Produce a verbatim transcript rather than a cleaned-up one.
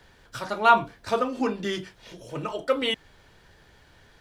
เขาต้องล่ำเขาต้องหุ่นดีขนหน้าอกก็มี